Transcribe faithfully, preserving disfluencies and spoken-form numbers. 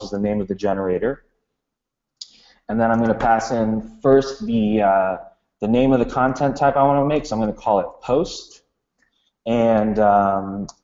is the name of the generator. And then I'm going to pass in first the, uh, the name of the content type I want to make, so I'm going to call it post. And um,